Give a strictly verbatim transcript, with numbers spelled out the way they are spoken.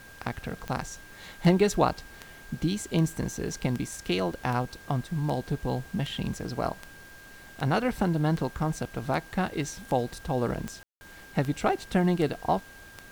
actor class. And guess what? These instances can be scaled out onto multiple machines as well. Another fundamental concept of Akka is fault tolerance. Have you tried turning it off